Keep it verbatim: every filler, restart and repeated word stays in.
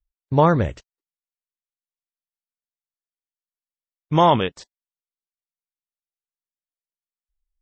Marmot. Marmot.